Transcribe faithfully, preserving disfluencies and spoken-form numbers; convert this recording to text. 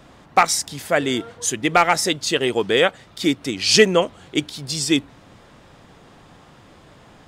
parce qu'il fallait se débarrasser de Thierry Robert, qui était gênant et qui disait